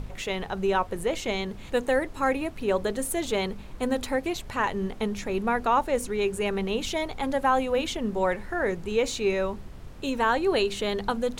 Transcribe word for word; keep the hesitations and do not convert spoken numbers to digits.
of the opposition, the third party appealed the decision, and the Turkish Patent and Trademark Office Reexamination and Evaluation Board heard the issue. Evaluation of the